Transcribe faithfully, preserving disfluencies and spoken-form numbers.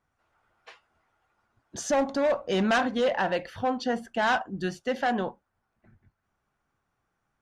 Santo est marié avec Francesca De Stefano.